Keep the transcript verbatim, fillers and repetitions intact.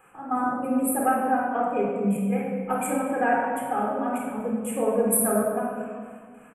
Ama bugün bir sabah kahvaltı ettim işte. Akşama kadar aç kaldım. Akşam da bir çorba, bir salata.